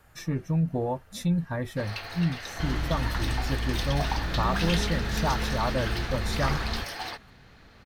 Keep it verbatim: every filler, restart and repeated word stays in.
是中国青海省傈僳藏族自治州达多县下辖的一个乡。